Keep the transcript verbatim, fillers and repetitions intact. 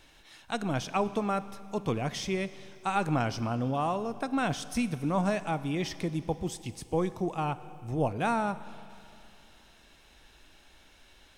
Ak máš automat, o to ľahšie, a ak máš manuál, tak máš cit v nohe a vieš, kedy popustiť spojku a voilà!